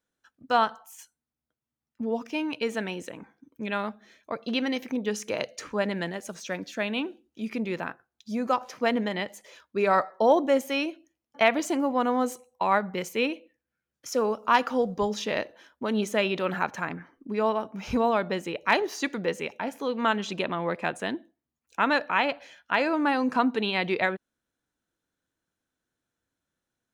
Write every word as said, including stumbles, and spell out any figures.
But walking is amazing, you know, or even if you can just get twenty minutes of strength training, you can do that. You got twenty minutes. We are all busy. Every single one of us are busy. So I call bullshit when you say you don't have time. We all we all are busy. I'm super busy. I still manage to get my workouts in. I'm a I I own my own company. I do everything.